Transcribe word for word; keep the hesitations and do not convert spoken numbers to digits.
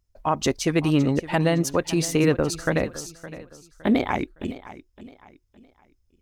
objectivity and independence. What do you say to those critics? I mean, I, I, I, I